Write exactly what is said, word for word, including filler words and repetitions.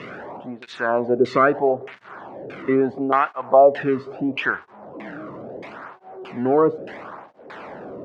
Jesus says a disciple is not above his teacher, nor is